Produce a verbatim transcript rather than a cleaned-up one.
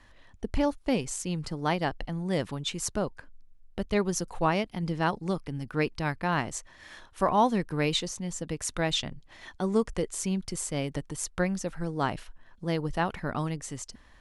The pale face seemed to light up and live when she spoke, but there was a quiet and devout look in the great dark eyes, for all their graciousness of expression, a look that seemed to say that the springs of her life lay without her own existence.